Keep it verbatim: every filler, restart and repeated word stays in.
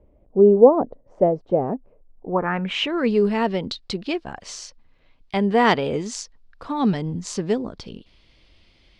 "We want," says Jack, "what I'm sure you haven't to give us, and that is common civility."